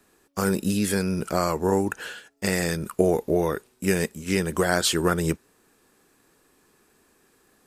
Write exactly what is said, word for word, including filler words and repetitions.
uneven uh, road, and or or you're, you're in the grass, you're running your